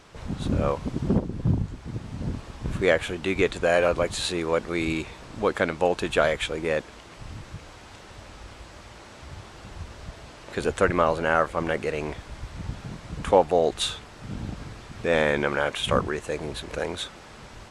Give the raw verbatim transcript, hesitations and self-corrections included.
So if we actually do get to that, I'd like to see what we what kind of voltage I actually get. Because at thirty miles an hour, if I'm not getting twelve volts, then I'm going to have to start rethinking some things.